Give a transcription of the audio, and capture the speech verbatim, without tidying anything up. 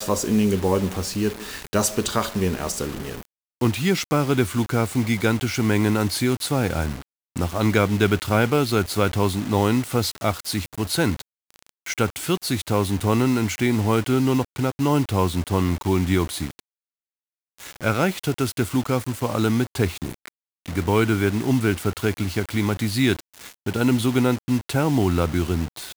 was in den Gebäuden passiert, das betrachten wir in erster Linie. Und hier spare der Flughafen gigantische Mengen an C O zwei ein. Nach Angaben der Betreiber seit zweitausendneun fast achtzig Prozent. Statt vierzigtausend Tonnen entstehen heute nur noch knapp neuntausend Tonnen Kohlendioxid. Erreicht hat das der Flughafen vor allem mit Technik. Die Gebäude werden umweltverträglicher klimatisiert, mit einem sogenannten Thermolabyrinth,